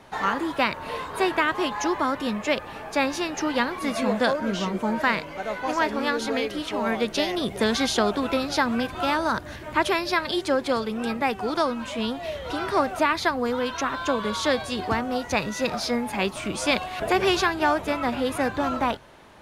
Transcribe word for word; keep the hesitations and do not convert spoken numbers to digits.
华丽感，再搭配珠宝点缀，展现出杨紫琼的女王风范。另外，同样是媒体宠儿的 Jennie， 则是首度登上 Met Gala， 她穿上一九九零年代古董裙，平口加上微微抓皱的设计，完美展现身材曲线，再配上腰间的黑色缎带。